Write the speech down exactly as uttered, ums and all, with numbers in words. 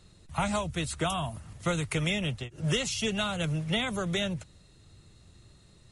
I hope it's gone for the community. This should not have never been